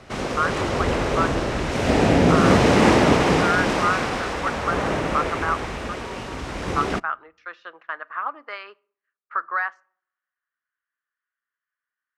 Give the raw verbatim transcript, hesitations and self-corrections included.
I'm going to run uh, third run, or fourth run, talk about streaming, talk about nutrition, kind of how do they progress